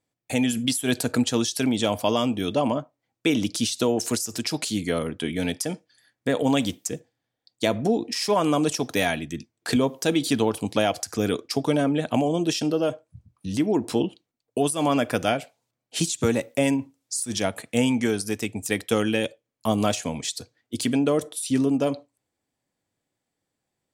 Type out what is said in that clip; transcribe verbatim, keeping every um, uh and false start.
henüz bir süre takım çalıştırmayacağım falan diyordu ama belli ki işte o fırsatı çok iyi gördü yönetim ve ona gitti. Ya bu şu anlamda çok değerliydi. Klopp tabii ki Dortmund'la yaptıkları çok önemli ama onun dışında da Liverpool o zamana kadar hiç böyle en sıcak, en gözde teknik direktörle anlaşmamıştı. iki bin dört yılında